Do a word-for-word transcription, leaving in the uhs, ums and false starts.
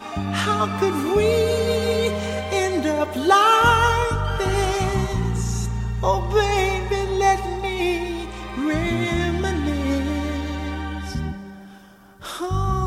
How could we end up like this? Oh baby, let me reminisce. Oh.